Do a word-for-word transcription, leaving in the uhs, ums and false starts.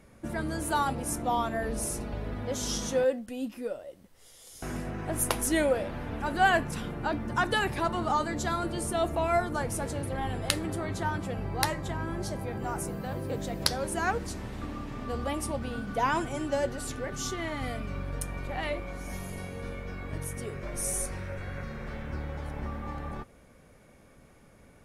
From the zombie spawners. This should be good. Let's do it. I've done a, a, I've done a couple of other challenges so far, like such as the random inventory challenge and glider challenge. If you have not seen those, go check those out. The links will be down in the description. Okay, let's do this.